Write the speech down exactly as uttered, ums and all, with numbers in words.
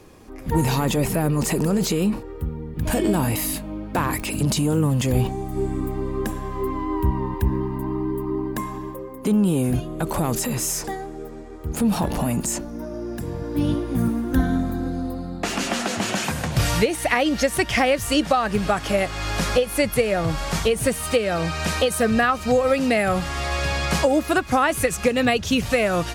With hydrothermal technology, put life back into your laundry. The new Aqualtis from Hotpoint. This ain't just a K F C bargain bucket. It's a deal. It's a steal. It's a mouth-watering meal. All for the price that's gonna make you feel